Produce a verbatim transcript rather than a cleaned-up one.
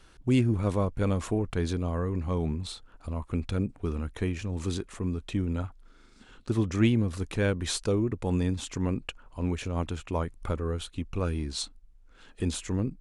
We who have our pianofortes in our own homes and are content with an occasional visit from the tuner, little dream of the care bestowed upon the instrument on which an artist like Paderewski plays. Instrument